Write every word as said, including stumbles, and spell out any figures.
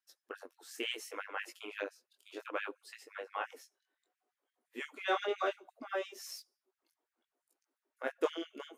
por exemplo, o C, C mais mais, quem já, quem já trabalhou com C, C mais mais, viu que é uma linguagem um pouco mais... Não é tão, não